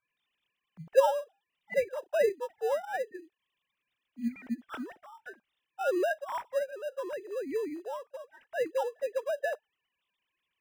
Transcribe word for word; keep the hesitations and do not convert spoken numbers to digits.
Don't take away the fun! I'm not on! I'm not offering unless I'm like, you, you, you want some? Like, don't think about that!